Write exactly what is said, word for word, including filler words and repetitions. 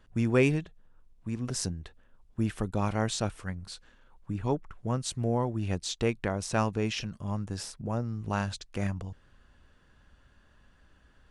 We waited, we listened, we forgot our sufferings. We hoped once more we had staked our salvation on this one last gamble.